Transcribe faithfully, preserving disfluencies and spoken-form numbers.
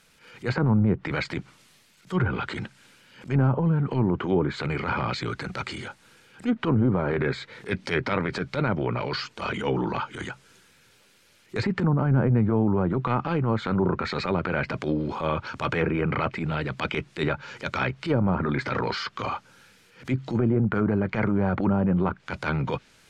Ja sanon miettivästi, todellakin, minä olen ollut huolissani raha-asioiden takia. Nyt on hyvä edes, ettei tarvitse tänä vuonna ostaa joululahjoja. Ja sitten on aina ennen joulua joka ainoassa nurkassa salaperäistä puuhaa, paperien ratinaa ja paketteja ja kaikkia mahdollista roskaa. Pikkuveljen pöydällä kärryää punainen lakkatanko,